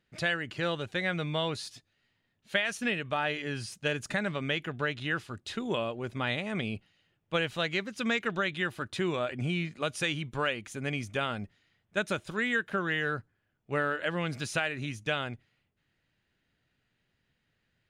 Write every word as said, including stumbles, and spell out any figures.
Tyreek Hill, the thing I'm the most fascinated by is that it's kind of a make or break year for Tua with Miami. But if like if it's a make or break year for Tua and he, let's say he breaks and then he's done, that's a three-year career where everyone's decided he's done.